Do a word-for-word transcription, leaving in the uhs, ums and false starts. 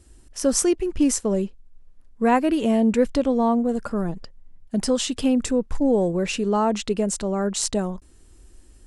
So sleeping peacefully, Raggedy Ann drifted along with the current until she came to a pool where she lodged against a large stone.